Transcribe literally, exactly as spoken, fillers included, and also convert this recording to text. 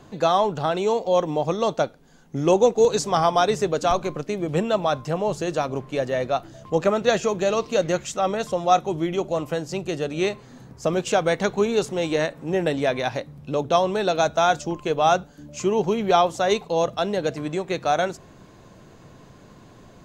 गांव, ढाणियों और मोहल्लों तक लोगों को इस महामारी से बचाव के प्रति विभिन्न माध्यमों से जागरूक किया जाएगा। मुख्यमंत्री अशोक गहलोत की अध्यक्षता में सोमवार को वीडियो कॉन्फ्रेंसिंग के जरिए समीक्षा बैठक हुई। इसमें यह निर्णय लिया गया है। लॉकडाउन में लगातार छूट के बाद शुरू हुई व्यावसायिक और अन्य गतिविधियों के कारण